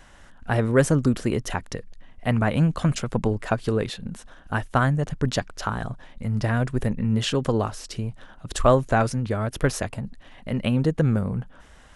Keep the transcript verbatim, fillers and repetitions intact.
I have resolutely attacked it, and by incontrovertible calculations, I find that a projectile endowed with an initial velocity of twelve thousand yards per second and aimed at the moon